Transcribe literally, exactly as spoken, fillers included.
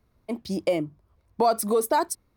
ten p m but go start